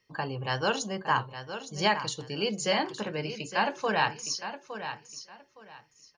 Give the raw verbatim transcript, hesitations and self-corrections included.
calibradors de tap, ja que s'utilitzen per verificar forats.